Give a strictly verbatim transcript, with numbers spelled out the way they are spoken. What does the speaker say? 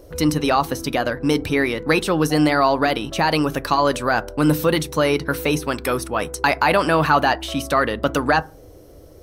into the office together, mid-period. Rachel was in there already, chatting with a college rep. When the footage played, her face went ghost white. I, I don't know how that she started, but the rep